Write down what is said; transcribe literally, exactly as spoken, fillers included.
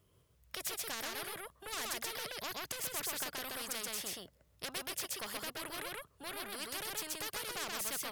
କିଛି କାରଣରୁ ମୁଁ ଆଜିକାଲି ଅତି ସ୍ପର୍ଶକାତର ହୋଇଯାଇଛି। ଏବେ କିଛି କହିବା ପୂର୍ବରୁ ମୋର ଦୁଇଥର ଚିନ୍ତା କରିବା ଆବଶ୍ୟକ।